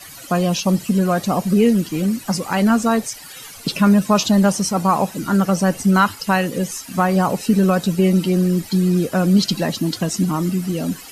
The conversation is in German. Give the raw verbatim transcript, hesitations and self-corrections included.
weil ja schon viele Leute auch wählen gehen. Also einerseits, ich kann mir vorstellen, dass es aber auch andererseits ein Nachteil ist, weil ja auch viele Leute wählen gehen, die äh, nicht die gleichen Interessen haben wie wir.